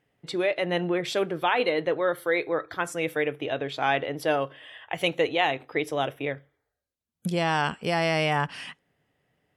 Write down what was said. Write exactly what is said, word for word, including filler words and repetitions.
to it. And then we're so divided that we're afraid, we're constantly afraid of the other side. And so I think that, yeah, it creates a lot of fear. Yeah, yeah, yeah, yeah.